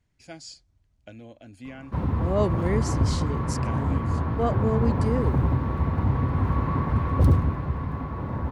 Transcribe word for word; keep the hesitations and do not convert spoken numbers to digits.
Oh, mercy shit, Sky. What will we do?